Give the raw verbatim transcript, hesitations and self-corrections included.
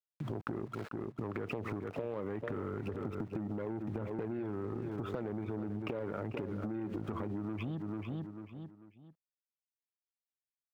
Donc, euh, donc, euh, donc j'attends que je prends avec euh, la société Imao d'installer euh, au sein de la maison médicale un cabinet de, de radiologie, biologie, biologie, biologie.